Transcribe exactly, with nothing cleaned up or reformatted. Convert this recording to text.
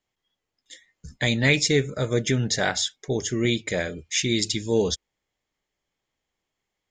A native of Adjuntas, Puerto Rico, she is divorced.